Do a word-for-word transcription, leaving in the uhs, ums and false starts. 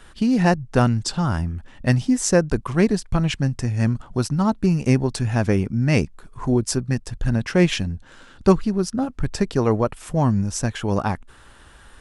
He had done time, and he said the greatest punishment to him was not being able to have a make who would submit to penetration, though he was not particular what form the sexual act